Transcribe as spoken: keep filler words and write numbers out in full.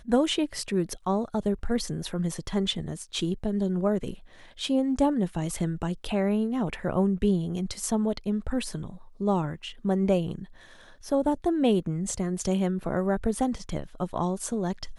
Though she extrudes all other persons from his attention as cheap and unworthy, she indemnifies him by carrying out her own being into somewhat impersonal, large, mundane, so that the maiden stands to him for a representative of all select